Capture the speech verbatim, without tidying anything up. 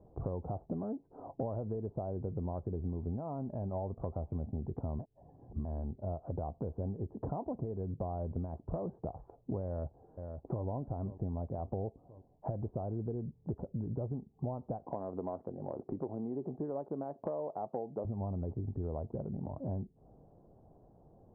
Pro customers, or have they decided that the market is moving on and all the Pro customers need to come and uh, adopt this? And it's complicated by the Mac Pro stuff, where, where for a long time it seemed like Apple had decided that it, it doesn't want that corner of the market anymore. The people who need a computer like the Mac Pro, Apple doesn't want to make a computer like that anymore. And